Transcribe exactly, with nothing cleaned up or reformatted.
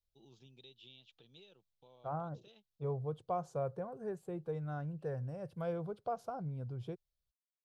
os ingredientes primeiro? Po- Tá? Pode ser? Eu vou te passar. Tem umas receitas aí na internet, mas eu vou te passar a minha, do jeito.